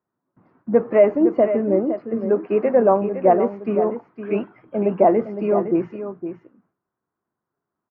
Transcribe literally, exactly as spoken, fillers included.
The present settlement is located along the Galisteo Creek in the Galisteo Basin.